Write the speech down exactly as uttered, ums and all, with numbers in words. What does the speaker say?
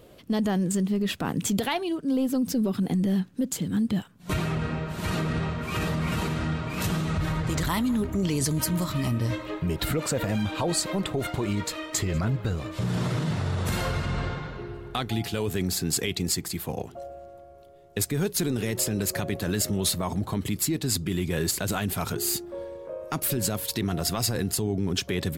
Na dann sind wir gespannt. Die drei Minuten Lesung zum Wochenende mit Tilman Dörr. Die drei Minuten Lesung zum Wochenende. Mit Flux F M Haus- und Hofpoet Tilman Dörr. Ugly clothing since eighteen sixty-four. Es gehört zu den Rätseln des Kapitalismus, warum Kompliziertes billiger ist als Einfaches. Apfelsaft, dem man das Wasser entzogen und später